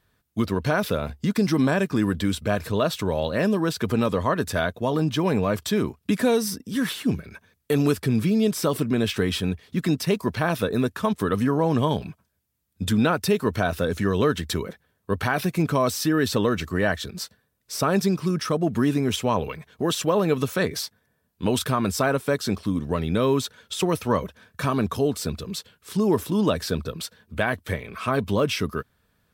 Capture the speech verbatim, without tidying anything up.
With Repatha, you can dramatically reduce bad cholesterol and the risk of another heart attack while enjoying life too, because you're human. And with convenient self-administration, you can take Repatha in the comfort of your own home. Do not take Repatha if you're allergic to it. Repatha can cause serious allergic reactions. Signs include trouble breathing or swallowing, or swelling of the face. Most common side effects include runny nose, sore throat, common cold symptoms, flu or flu-like symptoms, back pain, high blood sugar.